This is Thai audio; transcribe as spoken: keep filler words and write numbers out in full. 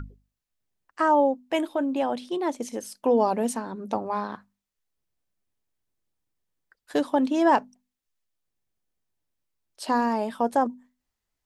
เอาเป็นคนเดียวที่นาร์ซิสซิสกลัวด้วยซ้ำตรงว่าคือคนที่แบบใช่เขาจะ